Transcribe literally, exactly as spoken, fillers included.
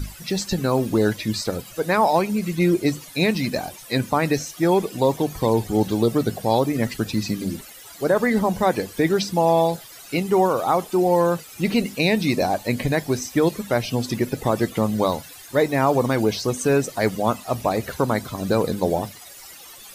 just to know where to start. But now all you need to do is Angie that and find a skilled local pro who will deliver the quality and expertise you need. Whatever your home project, big or small, indoor or outdoor, you can Angie that and connect with skilled professionals to get the project done well. Right now, one of my wish lists is I want a bike for my condo in Milwaukee.